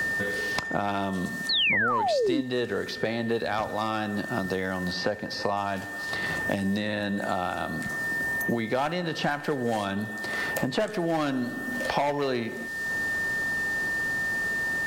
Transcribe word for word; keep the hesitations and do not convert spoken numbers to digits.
Um, a more extended or expanded outline uh, there on the second slide. And then um, we got into chapter one. In chapter one, Paul really